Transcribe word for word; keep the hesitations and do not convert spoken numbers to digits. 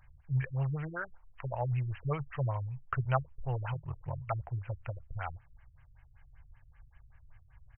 Wizard, from all he was loath from on, could not pull the helpless one backwards up that path.